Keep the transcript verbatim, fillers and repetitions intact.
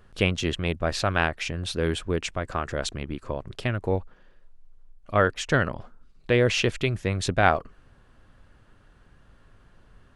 Changes made by some actions, those which by contrast may be called mechanical, are external. They are shifting things about.